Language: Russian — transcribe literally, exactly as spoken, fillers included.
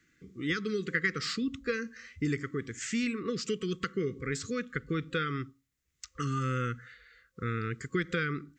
Я думал, это какая-то шутка или какой-то фильм. Ну, что-то вот такое происходит, какой-то... Э, э, какой-то